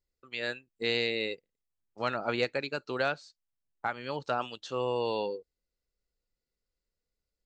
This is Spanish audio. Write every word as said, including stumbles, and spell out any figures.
También, eh, bueno, había caricaturas. A mí me gustaba mucho